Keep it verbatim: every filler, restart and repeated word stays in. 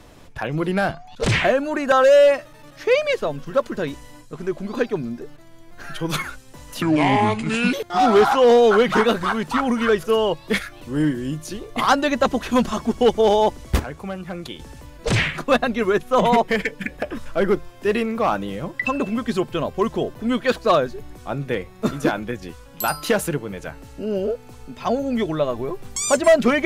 달물이나. 달물이다래 쉐이미의 싸움 둘 다 풀타기. 야, 근데 공격할 게 없는데? 저도 티오르기. 그걸 왜 써? 왜 걔가 그거에 티오르기가 있어? 왜, 왜 있지? 안 되겠다, 포켓몬 바꿔. 달콤한 향기. 달콤한 향기를 왜 써? 아, 이거 때리는 거 아니에요? 상대 공격 기술 없잖아. 벌코 공격 계속 쌓아야지. 안 돼. 이제 안 되지. 라티아스를 보내자. 어? 방어 공격 올라가고요? 하지만 저에게